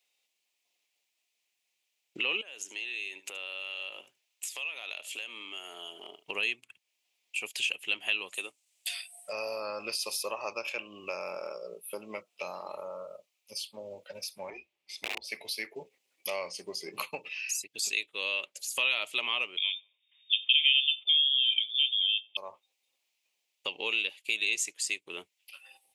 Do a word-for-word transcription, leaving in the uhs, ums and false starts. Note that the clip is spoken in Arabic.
لو يا زميلي انت تتفرج على افلام آه، قريب؟ شفتش افلام حلوة كده؟ آه لسه الصراحة داخل آه فيلم بتاع آه اسمه كان اسمه ايه؟ اسمه سيكو سيكو. اه سيكو سيكو. سيكو سيكو. آه، انت بتتفرج على افلام عربي؟ صراحة طب قول لي، احكي لي ايه سيكو سيكو ده.